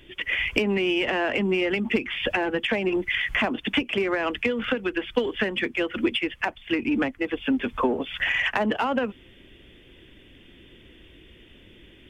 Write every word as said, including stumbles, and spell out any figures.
in the uh, in the Olympics, uh, the training camps, particularly around Guildford, with the sports centre at Guildford, which is absolutely magnificent, of course, and other